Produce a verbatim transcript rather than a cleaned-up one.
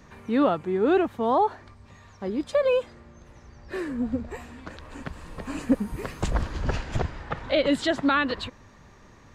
You are beautiful. Are you chilly? It is just mandatory.